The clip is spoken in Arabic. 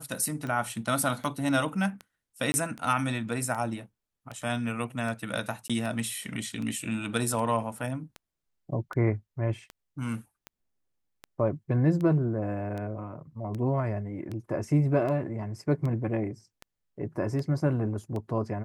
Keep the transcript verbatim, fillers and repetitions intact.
في تقسيمة العفش، انت مثلا تحط هنا ركنة، فاذا اعمل البريزة عالية عشان الركنة تبقى تحتيها، مش مش مش البريزة وراها، فاهم؟ اوكي ماشي. مم. طيب بالنسبة لموضوع يعني التأسيس بقى، يعني سيبك من البرايز، التأسيس مثلا للسبوتات، يعني